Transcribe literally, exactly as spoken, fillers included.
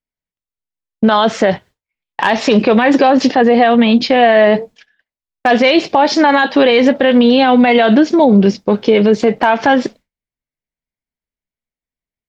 Nossa, assim, o que eu mais gosto de fazer realmente é fazer esporte na natureza, pra mim é o melhor dos mundos, porque você tá fazendo.